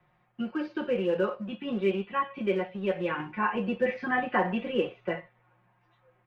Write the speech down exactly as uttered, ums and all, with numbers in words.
In questo periodo dipinge i ritratti della figlia Bianca e di personalità di Trieste.